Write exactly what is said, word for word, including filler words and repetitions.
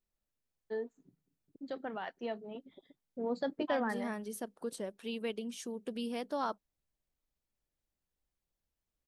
जो करवाती है अपनी, वो सब भी हाँ जी करवाना है। हाँ जी, सब कुछ है, प्री वेडिंग शूट भी है, तो आप